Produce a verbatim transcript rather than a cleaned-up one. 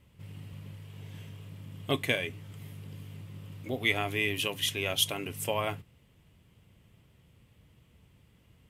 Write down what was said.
Okay, what we have here is obviously our standard fire.